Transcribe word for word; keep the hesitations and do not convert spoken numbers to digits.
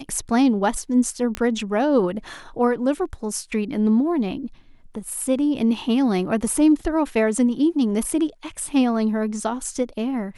explain Westminster Bridge Road or Liverpool Street in the morning, the city inhaling, or the same thoroughfares in the evening, the city exhaling her exhausted air